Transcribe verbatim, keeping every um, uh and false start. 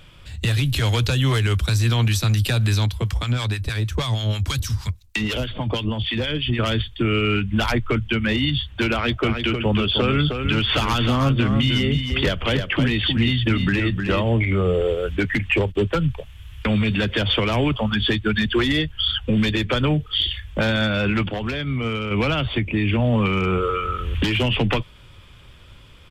Éric Retailleau est le président du syndicat des entrepreneurs des territoires en Poitou. Il reste encore de l'ensilage, il reste euh, de la récolte de maïs, de la récolte, la récolte de tournesol, de, de sarrasin, de millet, puis après, puis après tous les semis de blé, d'orge, euh, de culture d'automne, quoi. On met de la terre sur la route, on essaye de nettoyer, on met des panneaux. Euh, le problème, euh, voilà, c'est que les gens, euh, les gens sont pas